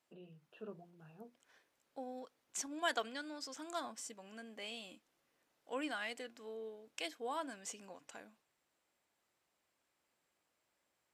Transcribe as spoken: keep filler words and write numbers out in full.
이 주로 먹나요? 어, 정말 남녀노소 상관없이 먹는데 어린 아이들도 꽤 좋아하는 음식인 것 같아요.